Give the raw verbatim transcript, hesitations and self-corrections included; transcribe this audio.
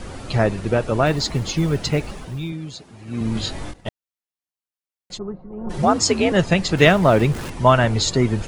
about the latest consumer tech news, views, and thanks for listening once again, and thanks for downloading. My name is Stephen